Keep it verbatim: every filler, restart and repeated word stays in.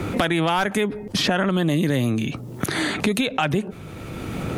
परिवार के शरण में नहीं रहेंगी, क्योंकि अधिक